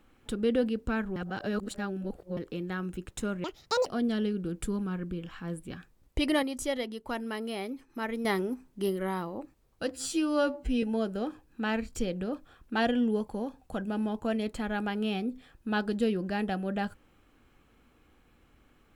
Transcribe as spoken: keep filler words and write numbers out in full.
to bedo gi parruok ba oyudo mokwol e nam Victoria onyalo yudo tuo mar bilharzia. Pigno nitiere gi kwan mang'eny mar nyang' gi rao. Ochiwo pi modho mar tedo, mar luoko kod mamoko ne tara mang'eny mag jo Uganda modak